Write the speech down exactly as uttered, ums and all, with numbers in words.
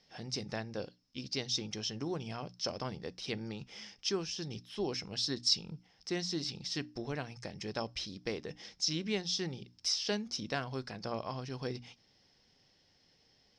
很简单的一件事情，就是如果你要找到你的天命，就是你做什么事情，这件事情是不会让你感觉到疲惫的，即便是你身体当然会感到哦，就会